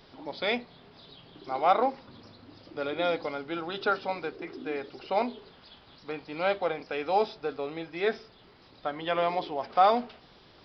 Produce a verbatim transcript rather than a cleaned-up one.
José Navarro, de la línea de con el Bill Richardson de, de Tucson, veintinueve cuarenta y dos del dos mil diez, también ya lo habíamos subastado.